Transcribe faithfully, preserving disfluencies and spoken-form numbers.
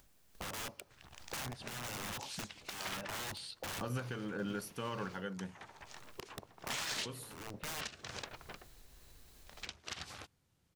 حاجة اسمها رخصة راس. قصدك ال- الستار والحاجات دي. بص